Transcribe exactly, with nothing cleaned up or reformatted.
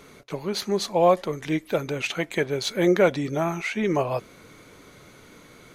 Tourismusort und liegt an der Strecke des Engadiner Skimarathons.